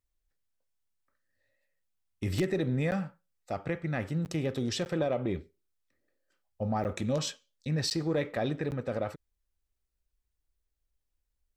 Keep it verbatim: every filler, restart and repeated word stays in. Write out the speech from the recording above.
Ιδιαίτερη μνήα θα πρέπει να γίνει και για τον Ιουσέφ El Arabi. Ο Μαροκινός είναι σίγουρα η καλύτερη μεταγραφή